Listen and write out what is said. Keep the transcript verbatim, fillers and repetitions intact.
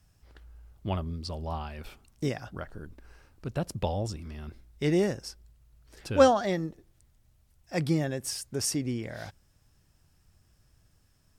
One of them's a live yeah. record. But that's ballsy, man. It is. To... Well, and again, it's the C D era.